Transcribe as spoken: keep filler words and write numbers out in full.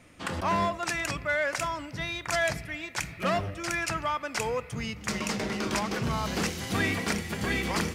All the little birds on Jaybird Street love to hear the robin go tweet, tweet, tweet, rockin' robin, tweet, tweet.